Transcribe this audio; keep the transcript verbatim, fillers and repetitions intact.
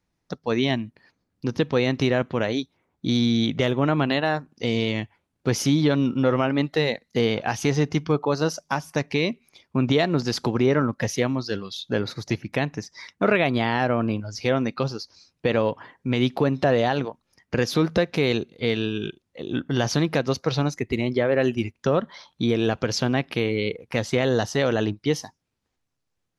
te podían, no te podían tirar por ahí. Y de alguna manera, eh, pues sí, yo n- normalmente eh, hacía ese tipo de cosas hasta que un día nos descubrieron lo que hacíamos de los, de los justificantes. Nos regañaron y nos dijeron de cosas, pero me di cuenta de algo. Resulta que el, el- el- las únicas dos personas que tenían llave era el director y el- la persona que, que hacía el aseo, la limpieza.